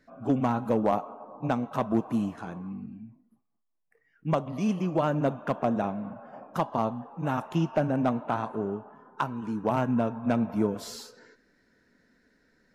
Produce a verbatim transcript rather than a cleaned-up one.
gumagawa ng kabutihan. Magliliwanag ka pa lang kapag nakita na ng tao ang liwanag ng Diyos